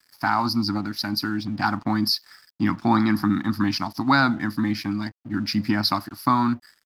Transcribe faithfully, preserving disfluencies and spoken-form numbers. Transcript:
thousands of other sensors and data points, you know, pulling in from information off the web, information like your G P S off your phone,